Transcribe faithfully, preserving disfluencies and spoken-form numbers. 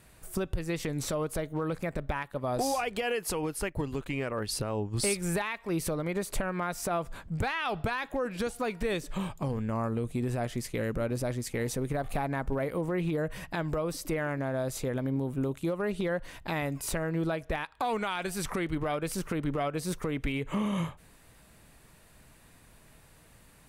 flip position, so it's like we're looking at the back of us. Oh, I get it. So it's like we're looking at ourselves. Exactly. So let me just turn myself bow backwards just like this. Oh, no, Lukey, this is actually scary, bro. This is actually scary. So we could have Catnap right over here, and bro staring at us here. Let me move Lukey over here and turn you like that. Oh, nah, this is creepy, bro. This is creepy, bro. This is creepy.